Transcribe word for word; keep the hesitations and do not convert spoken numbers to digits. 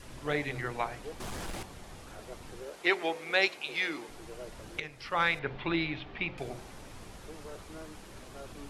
great in your life. It will make you, in trying to please people,